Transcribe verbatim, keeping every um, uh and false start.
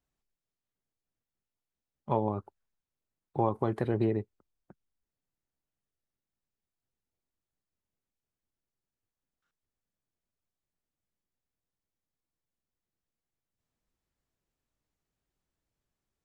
¿O a, o a cuál te refieres?